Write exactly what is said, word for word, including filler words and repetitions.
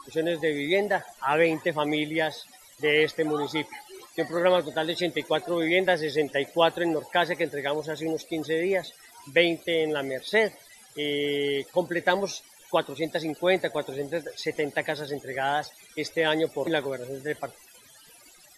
soluciones de vivienda a veinte familias de este municipio. De un programa total de ochenta y cuatro viviendas, sesenta y cuatro en Norcasia que entregamos hace unos quince días, veinte en La Merced. Eh, completamos cuatrocientas cincuenta, cuatrocientas setenta casas entregadas este año por la gobernación del departamento.